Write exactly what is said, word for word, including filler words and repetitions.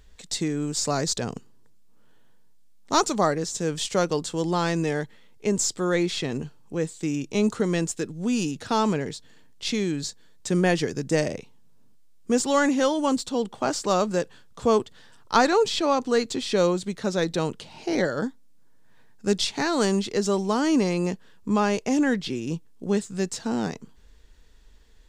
to Sly Stone. Lots of artists have struggled to align their inspiration with the increments that we, commoners, choose to measure the day. Miss Lauryn Hill once told Questlove that, quote, "I don't show up late to shows because I don't care. The challenge is aligning my energy with the time."